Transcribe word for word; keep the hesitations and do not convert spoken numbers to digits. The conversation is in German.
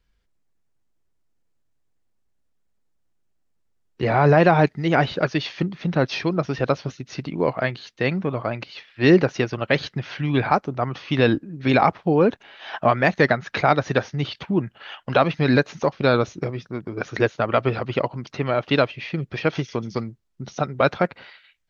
Ja, leider halt nicht. Ich- Also ich finde find halt schon, das ist ja das, was die C D U auch eigentlich denkt oder auch eigentlich will, dass sie ja so einen rechten Flügel hat und damit viele Wähler abholt. Aber man merkt ja ganz klar, dass sie das nicht tun. Und da habe ich mir letztens auch wieder, das habe ich, das ist das letzte, aber da habe ich auch im Thema AfD, da habe ich mich viel mit beschäftigt, so, einen- so einen interessanten Beitrag.